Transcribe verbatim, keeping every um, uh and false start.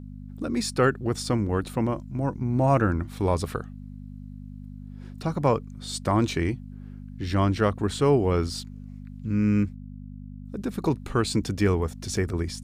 Let me start with some words from a more modern philosopher. Talk about staunchy. Jean-Jacques Rousseau was mm, a difficult person to deal with, to say the least.